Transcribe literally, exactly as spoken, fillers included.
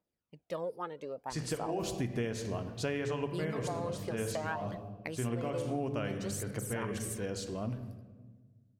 I don't want to do it by myself. Sitten se osti Teslan. Se ei edes ollut perustamassa Teslaa. Siinä oli kaksi muuta ihmistä, jotka perusti Teslan.